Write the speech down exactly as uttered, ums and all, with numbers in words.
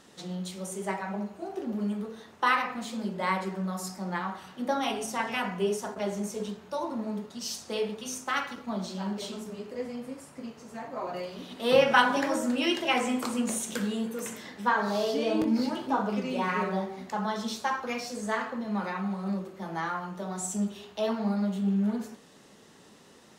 Gente, vocês acabam contribuindo para a continuidade do nosso canal. Então é isso, eu agradeço a presença de todo mundo que esteve, que está aqui com a gente. Batemos mil e trezentos inscritos agora, hein? E batemos mil e trezentos inscritos. Valéria, gente, muito obrigada. Tá bom? A gente está prestes a comemorar um ano do canal. Então, assim, é um ano de muito